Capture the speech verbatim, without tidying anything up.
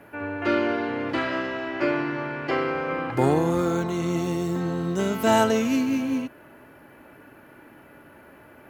Born in the valley,